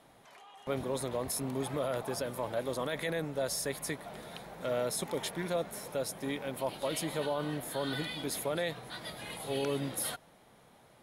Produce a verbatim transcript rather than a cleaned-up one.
Aber im Großen und Ganzen muss man das einfach neidlos anerkennen, dass sechzig äh, super gespielt hat, dass die einfach ballsicher waren von hinten bis vorne und